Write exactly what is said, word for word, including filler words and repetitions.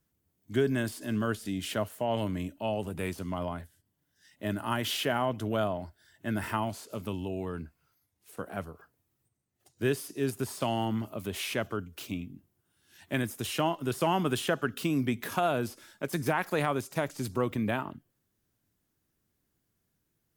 Goodness and mercy shall follow me all the days of my life, and I shall dwell in the house of the Lord forever. This is the Psalm of the Shepherd King. And it's the, the Psalm of the Shepherd King because that's exactly how this text is broken down.